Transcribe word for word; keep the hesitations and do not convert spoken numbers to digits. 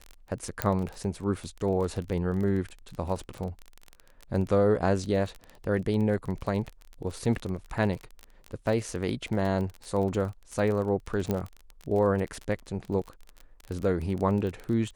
had succumbed since Rufus Dawes had been removed to the hospital, and though as yet there had been no complaint or symptom of panic, the face of each man, soldier, sailor or prisoner wore an expectant look, as though he wondered whose